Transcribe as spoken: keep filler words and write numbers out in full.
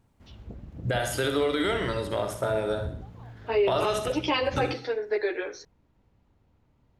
Dersleri de orada görmüyorsunuz mu hastanede? Hayır, Bazı dersleri kendi fakültemizde görüyoruz.